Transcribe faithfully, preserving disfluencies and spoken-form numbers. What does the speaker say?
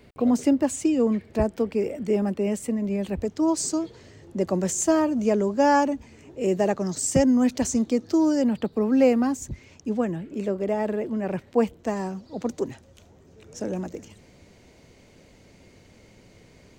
Como siempre ha sido un trato que debe mantenerse en el nivel respetuoso, de conversar, dialogar, eh, dar a conocer nuestras inquietudes, nuestros problemas y bueno, y lograr una respuesta oportuna sobre la materia.